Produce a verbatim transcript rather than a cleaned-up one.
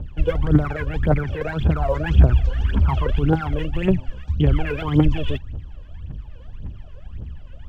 Por la red de carreteras aragonesas, afortunadamente, y al menos de momento se